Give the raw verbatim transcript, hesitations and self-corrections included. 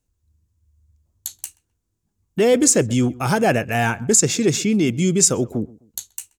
Ɗaya bisa biyu a haɗa da ɗaya bisa shida shi ne biyu bisa uku.